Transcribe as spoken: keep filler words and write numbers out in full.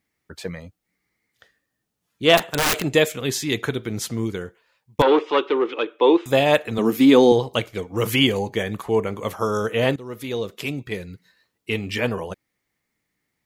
to me. Yeah, and I can definitely see it could have been smoother. Both like the like both that and the reveal, like the reveal again, quote unquote, of her, and the reveal of Kingpin in general. Like,